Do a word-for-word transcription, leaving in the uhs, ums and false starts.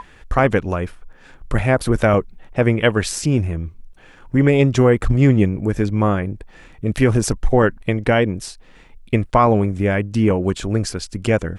private life, perhaps without having ever seen him. We may enjoy communion with his mind and feel his support and guidance in following the ideal which links us together.